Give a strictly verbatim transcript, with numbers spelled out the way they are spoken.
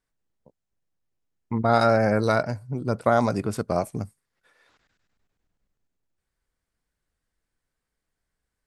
Ma eh, la, la trama di cosa parla?